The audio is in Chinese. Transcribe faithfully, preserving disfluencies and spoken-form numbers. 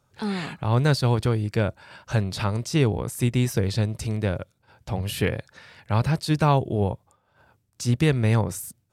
嗯，然后那时候就一个很常借我 C D 随身听的同学，然后他知道我即便没有